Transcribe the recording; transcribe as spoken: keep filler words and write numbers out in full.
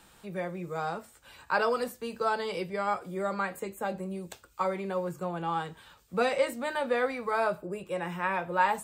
very rough. I don't want to speak on it. If you're you're on my TikTok, then you already know what's going on. But it's been a very rough week and a half. Last